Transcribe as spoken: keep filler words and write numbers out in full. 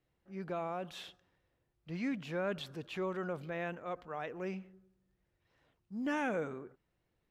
You gods, do you judge the children of man uprightly? No.